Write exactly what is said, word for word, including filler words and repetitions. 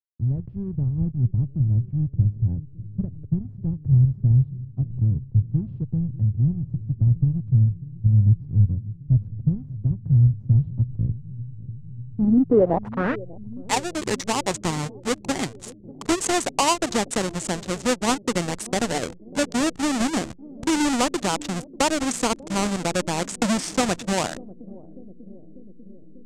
Luxury buy without the luxury price tag. Head up to prince dot com slash upgrade for free shipping and three hundred sixty-five day returns on your next order. That's prince dot com slash upgrade. Elevate your travel style with Prince. Prince has all the jet-setting essentials you'll want for the next getaway, like European linen, premium luggage options, buttery soft Italian leather bags, and so much more.